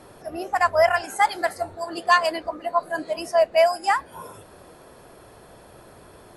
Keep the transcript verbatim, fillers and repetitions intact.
También para poder realizar inversión pública en el complejo fronterizo de Peulla.